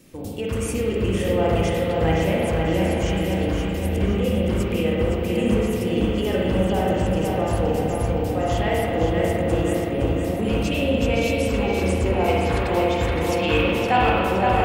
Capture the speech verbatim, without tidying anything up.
Это силы и желание, чтобы начать свои осуществления. Стремление быть первым, лидерские и организаторские способности, большая скорость действия. Увлечение чаще всего простирается в творческой сфере, талант